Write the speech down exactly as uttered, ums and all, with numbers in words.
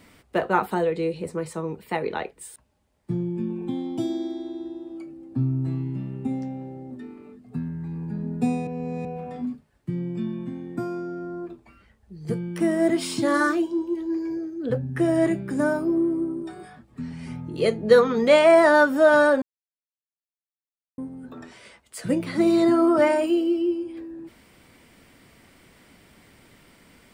But without further ado, here's my song Fairy Lights. Look at her shine, look at her glow, yet they'll never know. Twinkling away,